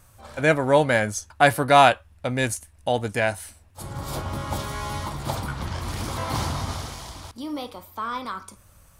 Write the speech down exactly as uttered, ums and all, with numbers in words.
And they have a romance. I forgot amidst all the death. You make a fine octopus.